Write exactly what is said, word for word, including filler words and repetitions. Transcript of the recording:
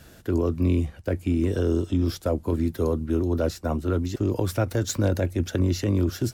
tygodni taki już całkowity odbiór uda się nam zrobić. Ostateczne takie przeniesienie już wszystkich